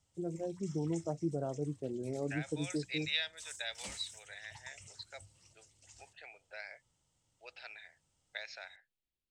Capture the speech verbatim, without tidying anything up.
लग रहा है कि दोनों काफी बराबर ही चल रहे हैं। और जिस तरीके से इंडिया में जो डाइवोर्स हो रहे हैं उसका जो मुख्य मुद्दा है वो धन है, पैसा है।